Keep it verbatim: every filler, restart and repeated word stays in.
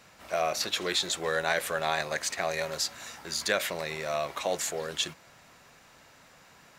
uh, situations where an eye for an eye and lex talionis is definitely uh, called for and should